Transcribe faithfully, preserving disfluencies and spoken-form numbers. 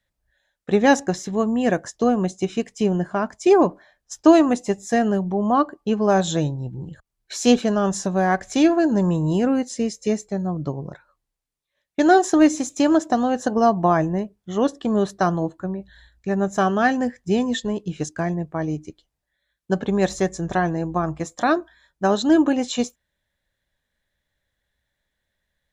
Привязка всего мира к стоимости фиктивных активов, стоимости ценных бумаг и вложений в них. Все финансовые активы номинируются, естественно, в долларах. Финансовая система становится глобальной, жесткими установками для национальных, денежной и фискальной политики. Например, все центральные банки стран должны были частично